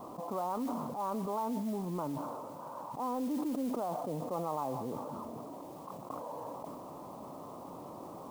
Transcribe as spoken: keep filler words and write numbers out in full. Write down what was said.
tremp and land movements. And it is interesting to analyze this.